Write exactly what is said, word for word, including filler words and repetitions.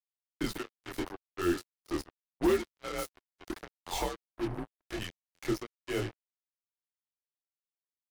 is very expensive. Where did that happen? Hard to repeat because again,